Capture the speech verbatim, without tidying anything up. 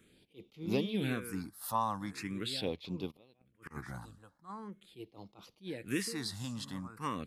Then you have the far-reaching research and development program. This is hinged in part